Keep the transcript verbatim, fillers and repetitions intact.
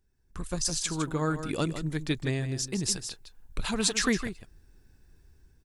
professes to regard the unconvicted man as innocent, but how does it treat him?